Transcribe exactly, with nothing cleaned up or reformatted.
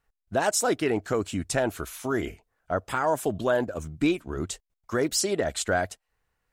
That's like getting Co Q ten for free. Our powerful blend of beetroot, grapeseed extract,